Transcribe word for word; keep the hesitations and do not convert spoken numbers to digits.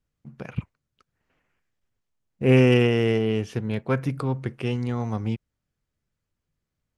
Un perro. Eh, semiacuático, pequeño, mamífero.